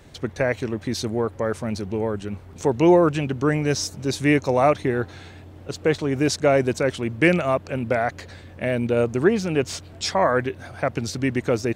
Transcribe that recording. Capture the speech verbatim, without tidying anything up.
Spectacular piece of work by our friends at Blue Origin. For Blue Origin to bring this, this vehicle out here, especially this guy that's actually been up and back, and uh, the reason it's charred happens to be because they